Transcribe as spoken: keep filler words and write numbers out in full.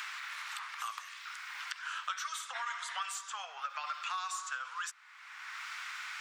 Amen. A true story was once told about a pastor who received